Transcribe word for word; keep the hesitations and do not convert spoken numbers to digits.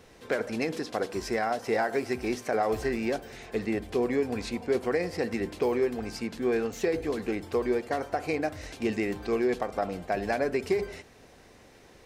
pertinentes para que se, ha, se haga y se quede instalado ese día el directorio del municipio de Florencia, el directorio del municipio de Doncello, el directorio de Cartagena y el directorio departamental. ¿En aras de qué?